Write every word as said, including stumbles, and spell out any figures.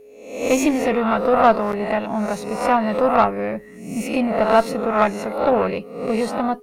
Esimese rühma turvatoolidel on ka spetsiaalne turvavöö, mis kinnitab lapse turvaliselt tooli, põhjustamata